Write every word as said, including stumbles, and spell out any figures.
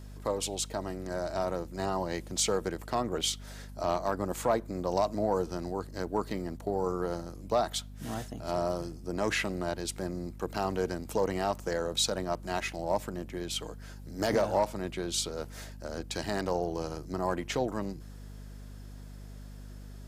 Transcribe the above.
proposals coming uh, out of now a conservative Congress uh, are going to frighten a lot more than work, uh, working and poor uh, blacks. No, I think so. Uh, the notion that has been propounded and floating out there of setting up national orphanages or mega yeah. orphanages uh, uh, to handle uh, minority children